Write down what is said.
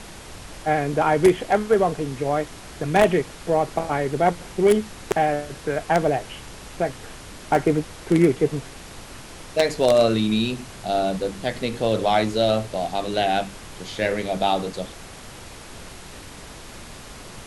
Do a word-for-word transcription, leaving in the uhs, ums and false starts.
And I wish everyone can enjoy the magic brought by the Web three at uh, Avalanche. Thanks. I give it to you, Jason. Thanks for Lini, uh, the technical advisor for our lab, for sharing about the